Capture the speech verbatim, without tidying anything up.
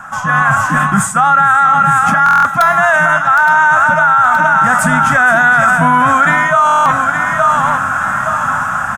دوست دارم کفن قبرم یه تیکه